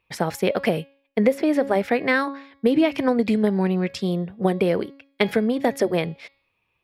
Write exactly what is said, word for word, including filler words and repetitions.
yourself, say, okay, in this phase of life right now, maybe I can only do my morning routine one day a week. And for me, that's a win.